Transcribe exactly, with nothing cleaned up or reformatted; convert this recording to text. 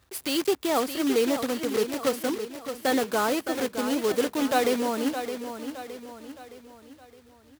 stage ఎక్కే అవసరం లేనటువంటి వృత్తి కోసం తన గాయక వృత్తిని వదులుకుంటాడేమో అని